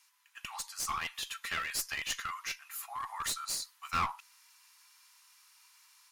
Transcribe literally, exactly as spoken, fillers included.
It was designed to carry a stagecoach and four horses without.